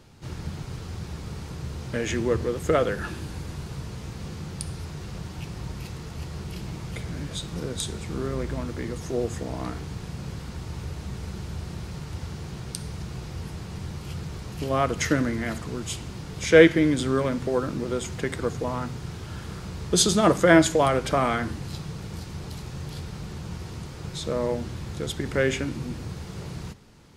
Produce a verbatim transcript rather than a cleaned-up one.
as you would with a feather. Okay, so this is really going to be a full fly. A lot of trimming afterwards. Shaping is really important with this particular fly. This is not a fast fly to tie, so just be patient.